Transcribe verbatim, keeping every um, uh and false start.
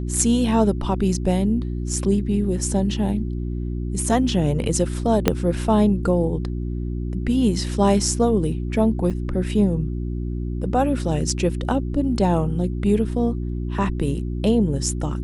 See how the poppies bend, sleepy with sunshine? The sunshine is a flood of refined gold. The bees fly slowly, drunk with perfume. The butterflies drift up and down like beautiful, happy, aimless thoughts.